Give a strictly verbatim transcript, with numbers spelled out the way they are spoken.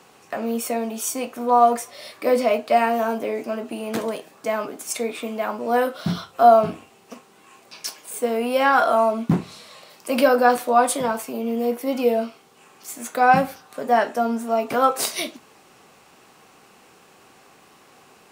I mean seventy-six vlogs. Go check that out. They're going to be in the link down in the description down below. Um, so yeah, um, thank y'all guys for watching. I'll see you in the next video. Subscribe, put that thumbs like up.